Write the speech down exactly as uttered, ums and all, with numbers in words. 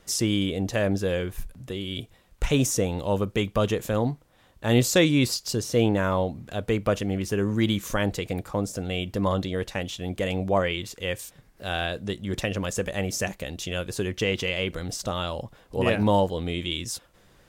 see in terms of the pacing of a big budget film. And you're so used to seeing now uh, big budget movies that are really frantic and constantly demanding your attention and getting worried if uh, that your attention might slip at any second, you know, the sort of J J Abrams style or like yeah. Marvel movies.